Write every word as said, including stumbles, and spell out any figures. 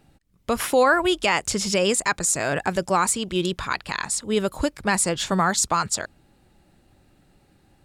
Before we get to today's episode of the Glossy Beauty Podcast, we have a quick message from our sponsor.